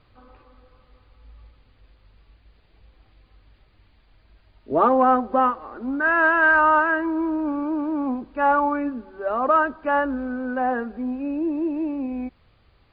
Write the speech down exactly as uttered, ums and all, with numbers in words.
ووضعنا عنك وزرك الذي